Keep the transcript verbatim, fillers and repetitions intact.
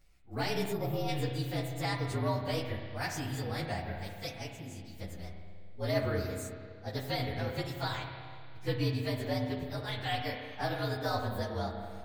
Right into the hands of defensive tackle Jerome Baker. Or actually, he's a linebacker. I think actually he's a defensive end. Whatever he is. A defender, number fifty-five. Could be a defensive end, could be a linebacker. I don't know the Dolphins that well.